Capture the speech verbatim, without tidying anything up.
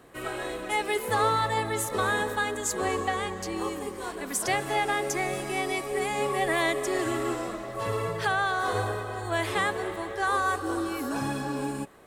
Every thought, every smile finds its way back to you. Every step that I take, anything that I do, oh, I haven't forgotten you.